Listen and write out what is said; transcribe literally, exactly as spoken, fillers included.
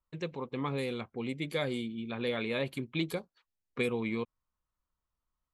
por temas de las políticas y, y las legalidades que implica, pero yo